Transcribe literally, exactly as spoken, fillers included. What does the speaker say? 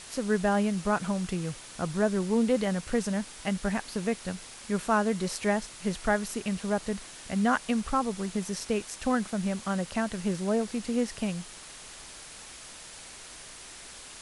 The rebellion brought home to you a brother wounded and a prisoner, and perhaps a victim, your father distressed, his privacy interrupted, and not improbably his estates torn from him on account of his loyalty to his king.